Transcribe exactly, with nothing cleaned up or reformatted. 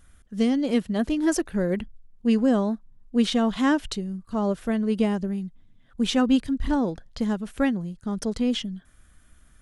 Then, if nothing has occurred, we will, we shall have to call a friendly gathering. We shall be compelled to have a friendly consultation.